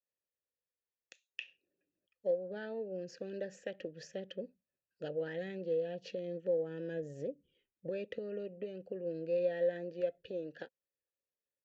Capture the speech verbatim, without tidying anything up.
Obubaawo bunsonda ssatu busatu nga bwa langi eya kyenvu ow'amazzi bwetooloddwa enkulungo eya langi ya ppinka.